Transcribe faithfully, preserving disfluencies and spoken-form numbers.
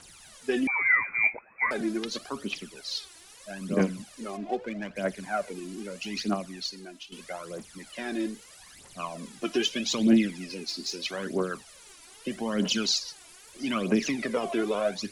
then you, I mean, there was a purpose for this. And, yeah. um, you know, I'm hoping that that can happen. And, you know, Jason obviously mentioned a guy like Nick Cannon. Um, but there's been so many of these instances, right, where people are just, you know, they think about their lives, they